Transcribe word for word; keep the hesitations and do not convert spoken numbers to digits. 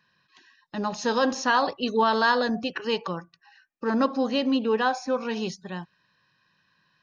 En el segon salt igualà l'antic rècord, però no pogué millorar el seu registre.